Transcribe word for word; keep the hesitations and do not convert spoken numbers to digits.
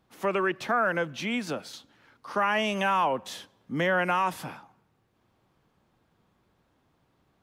for the return of Jesus, crying out, Maranatha.